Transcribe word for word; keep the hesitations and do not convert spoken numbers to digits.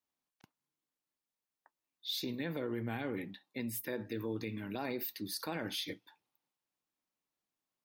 She never remarried, instead devoting her life to scholarship.